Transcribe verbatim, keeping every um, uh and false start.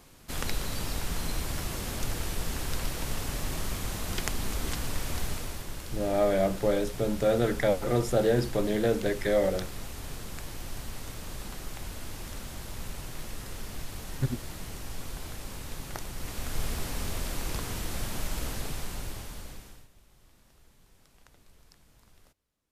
Ah, vea, pues, pues entonces el carro estaría disponible ¿desde qué hora?